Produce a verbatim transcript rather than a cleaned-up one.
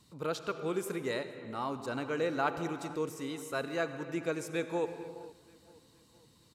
ಭ್ರಷ್ಟ ಪೊಲೀಸರಿಗೆ ನಾವು ಜನಗಳೇ ಲಾಠಿ ರುಚಿ ತೋರಿಸಿ ಸರ್ಯಾಗಿ ಬುದ್ಧಿ ಕಲಿಸ್ಬೇಕು.